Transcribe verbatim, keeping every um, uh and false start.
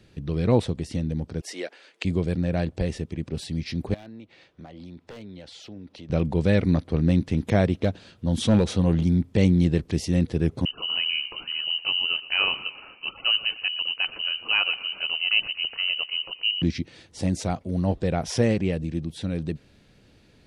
È doveroso che sia in democrazia chi governerà il Paese per i prossimi cinque anni, ma gli impegni assunti dal governo attualmente in carica non solo sono gli impegni del Presidente del Consiglio. Senza un'opera seria di riduzione del debito